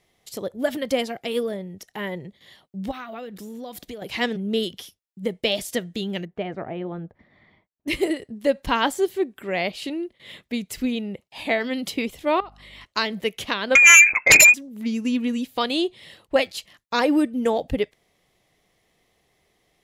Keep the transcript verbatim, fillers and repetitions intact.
to like live in a desert island, and wow, I would love to be like him and make the best of being in a desert island. The passive aggression between Herman Toothrot and the cannibal is really, really funny, which I would not put it